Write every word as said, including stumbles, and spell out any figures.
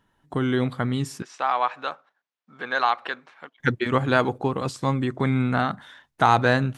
كل يوم خميس الساعة واحدة بنلعب كده. الواحد بيروح لعب الكورة أصلا بيكون تعبان،